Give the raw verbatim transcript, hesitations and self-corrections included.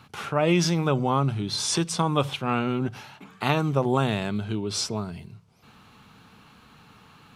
praising the one who sits on the throne and the Lamb who was slain.